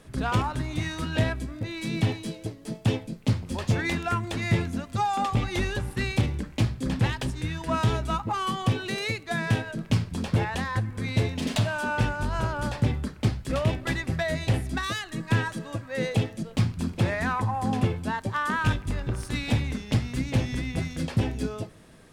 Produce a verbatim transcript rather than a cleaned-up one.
Darling, you left me for three long years ago. You see that you were the only girl that I'd really love. Your pretty face, smiling eyes, good ways, they are all that I can see.